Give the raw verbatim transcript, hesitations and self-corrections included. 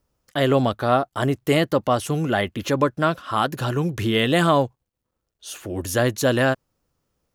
आयलो म्हाका आनी तें तपासूंक लायटीच्या बटणाक हात घालूंक भियेलें हांव. स्फोट जायत जाल्यार?